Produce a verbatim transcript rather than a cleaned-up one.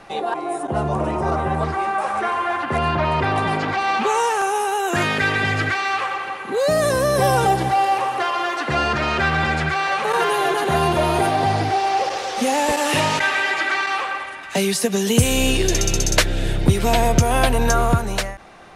I used to believe we were burning on the